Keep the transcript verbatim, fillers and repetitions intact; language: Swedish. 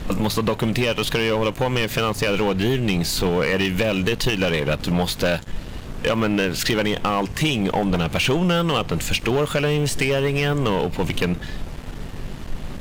Att du måste dokumentera, då ska du ju hålla på med finansiell rådgivning, så är det väldigt tydligt att du måste ja, men, skriva ner allting om den här personen och att den förstår själva investeringen och, och på vilken